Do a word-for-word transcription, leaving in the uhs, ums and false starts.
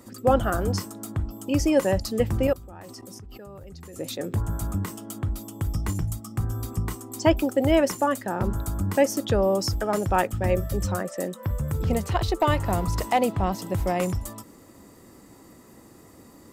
With one hand, use the other to lift the upright and secure into position. Taking the nearest bike arm, place the jaws around the bike frame and tighten. You can attach the bike arms to any part of the frame.